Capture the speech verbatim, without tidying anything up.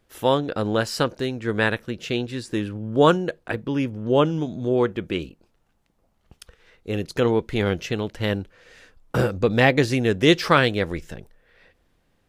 Fung, unless something dramatically changes, there's one, I believe, one more debate. And it's going to appear on Channel ten. But Magaziner, they're trying everything.